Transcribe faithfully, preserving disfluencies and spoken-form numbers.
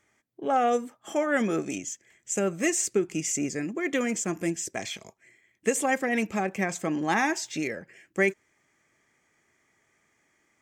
love horror movies. So this spooky season, we're doing something special. This Life Writing podcast from last year breaks